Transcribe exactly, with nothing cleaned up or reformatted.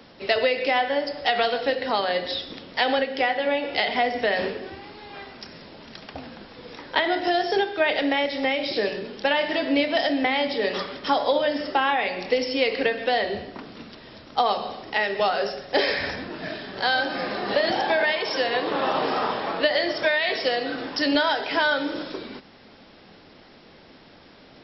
that we're gathered at Rutherford College, and what a gathering it has been. I am a person of great imagination, but I could have never imagined how awe-inspiring this year could have been. Oh, and was. uh, the inspiration, the inspiration did not come